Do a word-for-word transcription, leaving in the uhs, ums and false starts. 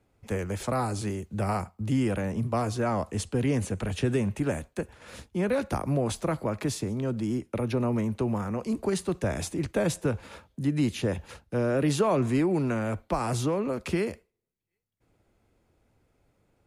le frasi da dire in base a esperienze precedenti lette, in realtà mostra qualche segno di ragionamento umano. In questo test, il test gli dice eh, risolvi un puzzle che